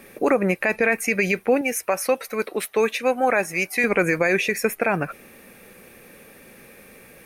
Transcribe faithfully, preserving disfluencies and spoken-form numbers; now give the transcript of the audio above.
Уровни кооператива Японии способствуют устойчивому развитию в развивающихся странах.